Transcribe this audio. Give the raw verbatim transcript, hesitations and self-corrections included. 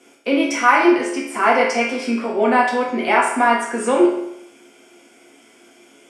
In Italien ist die Zahl der täglichen Corona-Toten erstmals gesunken.